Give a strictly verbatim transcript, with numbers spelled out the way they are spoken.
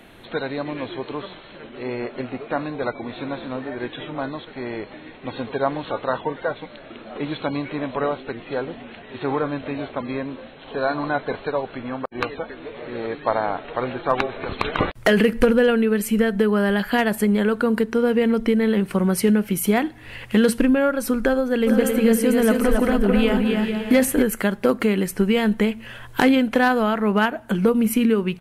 Esperaríamos nosotros eh, el dictamen de la Comisión Nacional de Derechos Humanos, que nos enteramos atrajo el caso. Ellos también tienen pruebas periciales y seguramente ellos también se dan una tercera opinión valiosa eh, para, para el desahogo de este asunto. El rector de la Universidad de Guadalajara señaló que aunque todavía no tienen la información oficial, en los primeros resultados de la investigación de la Procuraduría ya se descartó que el estudiante haya entrado a robar al domicilio ubicado